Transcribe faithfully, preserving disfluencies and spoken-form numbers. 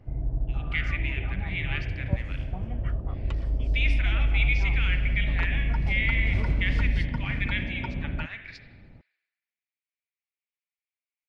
वो कैसे बिहेव कर रहे हैं इन्वेस्ट करने वाले। तीसरा बीबीसी का आर्टिकल है कि कैसे बिटकॉइन एनर्जी यूज करता है